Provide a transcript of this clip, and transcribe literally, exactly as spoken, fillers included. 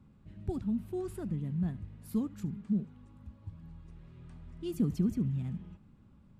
不同肤色的人们所瞩目。一九九九年，